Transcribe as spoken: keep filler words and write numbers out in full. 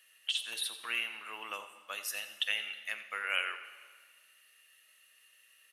the supreme rule of Byzantine Emperor